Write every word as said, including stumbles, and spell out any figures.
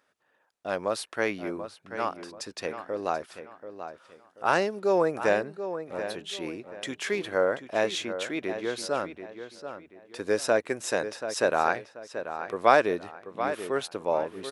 I must pray you not to take her life. I am going then, answered she, to treat her as she treated your son. To this I consent, said I, provided you first of all